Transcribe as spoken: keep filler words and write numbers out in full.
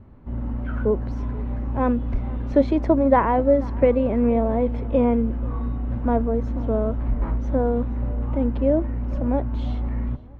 Oops. Um, so she told me that I was pretty in real life and my voice as well. So thank you so much.